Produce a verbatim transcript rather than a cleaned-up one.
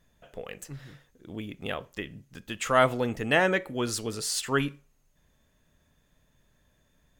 point. Mm-hmm. We, you know, the, the, the traveling to Namek was was a straight